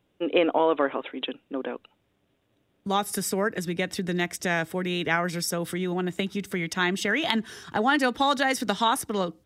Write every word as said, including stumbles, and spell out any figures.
In all of our health region, no doubt. Lots to sort as we get through the next uh, forty-eight hours or so for you. I want to thank you for your time, Sherry. And I wanted to apologize for the hospital